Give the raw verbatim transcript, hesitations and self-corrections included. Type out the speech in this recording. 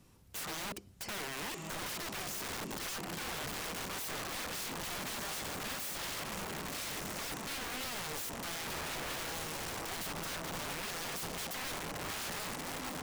tried to